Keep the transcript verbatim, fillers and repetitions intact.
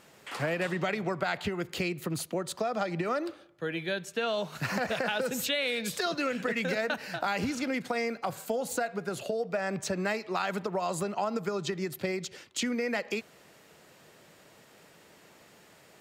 All right, everybody, we're back here with Cade from Sports Club. How you doing? Pretty good still. Hasn't changed. Still doing pretty good. Uh, he's going to be playing a full set with his whole band tonight live at the Roslyn on the Village Idiots page. Tune in at eight.